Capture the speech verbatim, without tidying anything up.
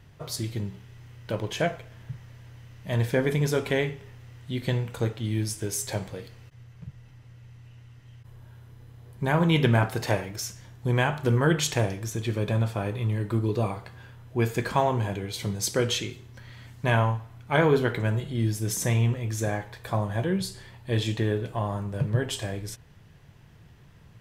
so you can double check. And if everything is okay, you can click use this template. Now we need to map the tags. We map the merge tags that you've identified in your Google Doc with the column headers from the spreadsheet. Now, I always recommend that you use the same exact column headers as you did on the merge tags.